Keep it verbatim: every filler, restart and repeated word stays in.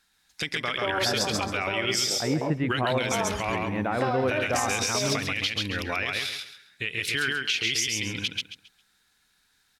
Think about your system of values. I used to do college counseling, and I would always that exists financially in your life. If you're chasing